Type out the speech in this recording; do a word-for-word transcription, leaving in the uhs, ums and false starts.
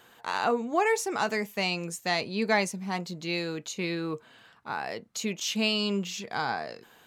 Uh, what are some other things that you guys have had to do to uh, to change uh,